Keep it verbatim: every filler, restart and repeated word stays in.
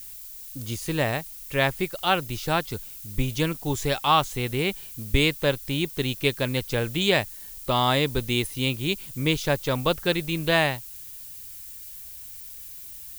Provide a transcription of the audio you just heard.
जिसलै ट्रैफिक हर दिशा च बिजन कुसै हादसे दे बेतरतीब तरीके कन्नै चलदी ऐ तां एह् बदेसियें गी म्हेशा चंभत करी दिंदा ऐ।